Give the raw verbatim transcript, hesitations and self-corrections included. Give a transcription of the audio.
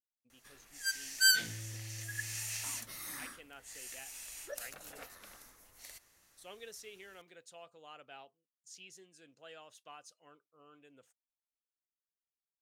because you I cannot say that, frankly. So I'm going to sit here and I'm going to talk a lot about seasons and playoff spots aren't earned in the